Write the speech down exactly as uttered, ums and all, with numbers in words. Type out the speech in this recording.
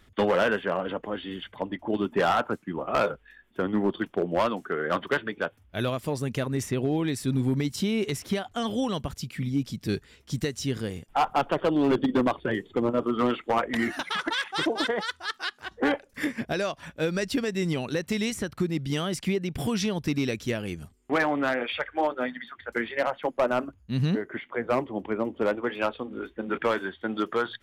donc voilà, là, j'apprends, je prends des cours de théâtre et puis voilà, c'est un nouveau truc pour moi. Donc euh, en tout cas, je m'éclate. Alors à force d'incarner ces rôles et ce nouveau métier, est-ce qu'il y a un rôle en particulier qui te qui t'attirerait? Ah, attaquant de l'Olympique de Marseille, parce qu'on en a besoin, je crois. Alors, euh, Mathieu Madénian, la télé, ça te connaît bien. Est-ce qu'il y a des projets en télé là qui arrivent? Ouais, on a chaque mois on a une émission qui s'appelle Génération Paname, mm-hmm. que, que je présente. On présente la nouvelle génération de stand-uppers et de stand-uppers